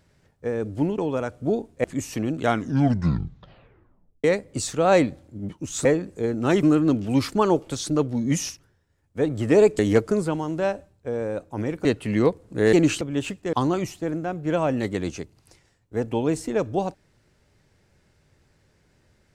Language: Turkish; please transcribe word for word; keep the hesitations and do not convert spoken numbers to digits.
E, bunun olarak bu F üssünün yani Ürdün İsrail, İsrail e, naiflerinin buluşma noktasında bu üs ve giderek yakın zamanda e, Amerika üretiliyor. E, Genişle Birleşik Devletleri ana üslerinden biri haline gelecek. Ve dolayısıyla bu